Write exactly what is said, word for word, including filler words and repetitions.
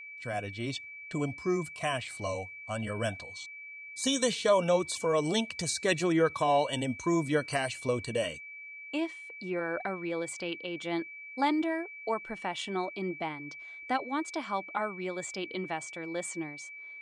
strategies to improve cash flow on your rentals. See the show notes for a link to schedule your call and improve your cash flow today. If you're a real estate agent, lender, or professional in Bend that wants to help our real estate investor listeners,